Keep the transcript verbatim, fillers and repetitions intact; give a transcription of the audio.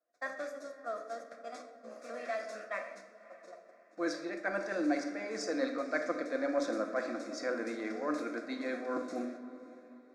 datos de esos productores que quieren incluir al contacto? Pues directamente en el MySpace, en el contacto que tenemos en la página oficial de D J World, d j world punto com.